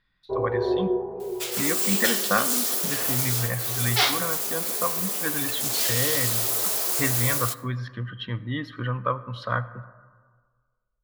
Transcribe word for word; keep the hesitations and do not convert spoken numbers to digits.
história assim. E eu fiquei interessado nesse universo de leitura, né? Porque antes eu estava muito preso ali assistindo séries, revendo as coisas que eu já tinha visto, porque eu já não estava com saco